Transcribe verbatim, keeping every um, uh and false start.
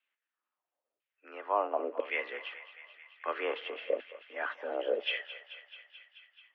Nie wolno mi powiedzieć. Powieście się. Ja chcę żyć.